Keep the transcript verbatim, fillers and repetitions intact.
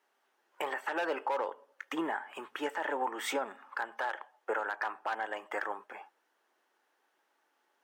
En la sala del coro, Tina empieza Revolución, cantar, pero la campana la interrumpe.